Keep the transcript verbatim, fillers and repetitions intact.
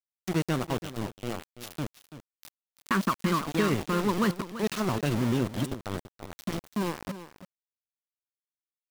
具备这样的好奇心，像小朋友一样会问为什么，因为他脑袋里面没有理所当然。嗯嗯。